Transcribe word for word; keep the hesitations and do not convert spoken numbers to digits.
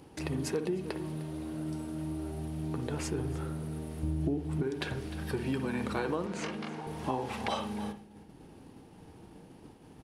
Linzerlied und das im Hochwildrevier bei den Reimanns auf